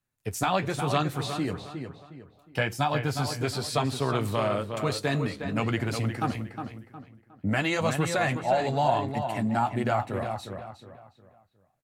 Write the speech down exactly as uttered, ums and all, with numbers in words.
It's not like this was unforeseeable. Okay, it's not like this is this is some sort of uh, twist ending that nobody could have seen coming. Many of us were saying all along, it cannot be Doctor Oz.